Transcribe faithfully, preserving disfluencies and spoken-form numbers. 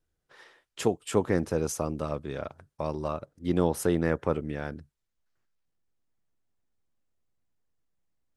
Çok çok enteresandı abi ya. Valla yine olsa yine yaparım yani.